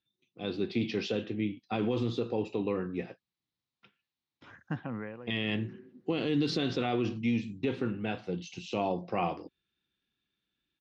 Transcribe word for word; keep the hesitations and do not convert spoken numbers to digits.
as the teacher said to me, I wasn't supposed to learn yet. Really? And well, in the sense that I was using different methods to solve problems.